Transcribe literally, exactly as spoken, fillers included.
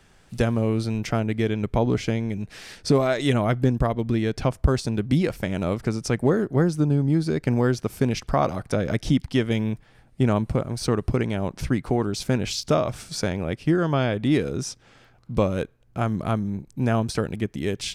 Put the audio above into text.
demos and trying to get into publishing. And so I, you know, I've been probably a tough person to be a fan of, because it's like, where, where's the new music and where's the finished product? I, I keep giving, you know, I'm put, I'm sort of putting out three quarters finished stuff, saying like, here are my ideas, but I'm, I'm now I'm starting to get the itch